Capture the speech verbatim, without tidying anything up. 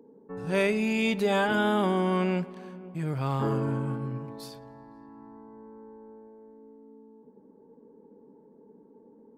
Lay down your arms.